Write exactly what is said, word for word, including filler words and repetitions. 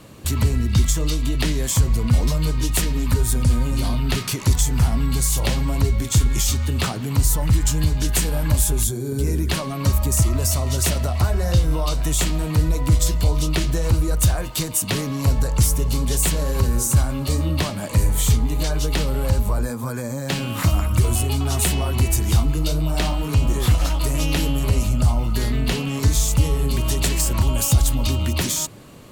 Ki beni bir çalı gibi yaşadım, olanı biteni gözünün yandı ki içim, hem de sorma ne biçim. İşittim kalbimin son gücünü bitiren o sözü. Geri kalan öfkesiyle saldırsa da alev, o ateşin önüne geçip oldun bir dev. Ya terk et beni ya da istediğince sev. Sendin bana ev, şimdi gel ve görev, alev alev. Gözlerinden sular getir, yangınlarıma yağmur indir. Dengemi rehin aldım, bu ne iştir? Bitecekse bu ne saçma bir bitiş.